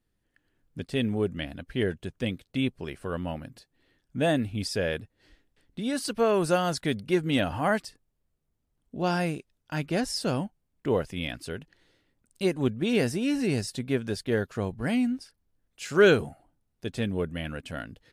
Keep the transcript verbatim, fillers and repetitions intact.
The Tin Woodman appeared to think deeply for a moment. Then he said, "Do you suppose Oz could give me a heart?" "Why, I guess so," Dorothy answered. "It would be as easy as to give the Scarecrow brains." "True," the Tin Woodman returned.